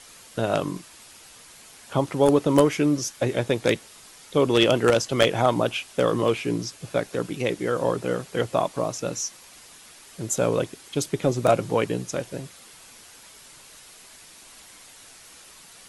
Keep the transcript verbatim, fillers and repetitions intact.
um, comfortable with emotions, I, I think they totally underestimate how much their emotions affect their behavior or their, their thought process. And so, like, just because of that avoidance, I think.